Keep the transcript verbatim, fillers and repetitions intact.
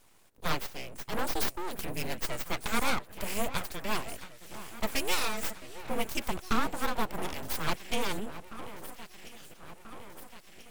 life things. And also school inconveniences that add up day after day. The thing is, when we keep them all bottled up on the inside, then